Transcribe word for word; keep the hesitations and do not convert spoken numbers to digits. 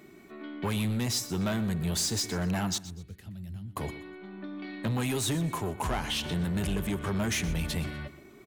Where you missed the moment your sister announced you were becoming an uncle, and where your Zoom call crashed in the middle of your promotion meeting.